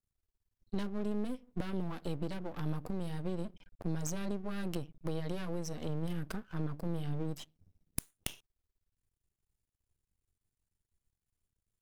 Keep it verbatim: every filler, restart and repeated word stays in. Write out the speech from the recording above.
Nabulime baamuwa ebirabo amakumi abiri ku mazaalibwa ge bwe yali aweza emyaka amakumi abiri.